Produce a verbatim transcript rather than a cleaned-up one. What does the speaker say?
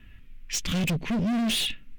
Stratocumulus